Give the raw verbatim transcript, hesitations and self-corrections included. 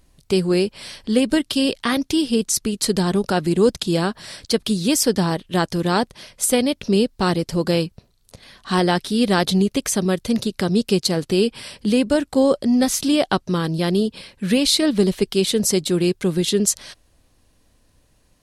हुए लेबर के anti hate speech सुधारों का विरोध किया, जबकि ये सुधार रातों रात सेनेट में पारित हो गए। हालांकि राजनीतिक समर्थन की कमी के चलते लेबर को नस्लीय अपमान यानी रेशियल विलिफिकेशन से जुड़े प्रोविजंस